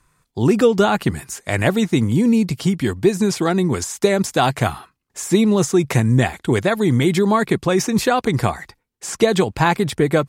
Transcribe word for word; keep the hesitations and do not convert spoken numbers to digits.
Legal documents and everything you need to keep your business running with Stamps dot com. Seamlessly connect with every major marketplace and shopping cart. Schedule package pickup